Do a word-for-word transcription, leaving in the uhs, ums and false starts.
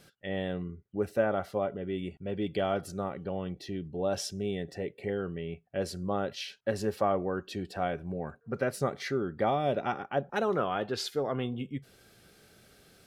And with that, I feel like maybe maybe God's not going to bless me and take care of me as much as if I were to tithe more. But that's not true. God, I I, I don't know. I just feel, I mean, you, you